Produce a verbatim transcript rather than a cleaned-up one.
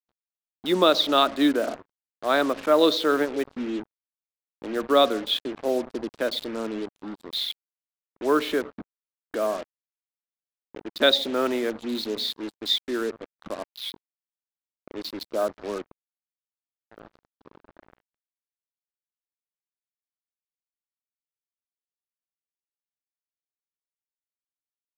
You must not do that. I am a fellow servant with you and your brothers who hold to the testimony of Jesus. Worship God. The testimony of Jesus is the Spirit of Christ. This is God's word.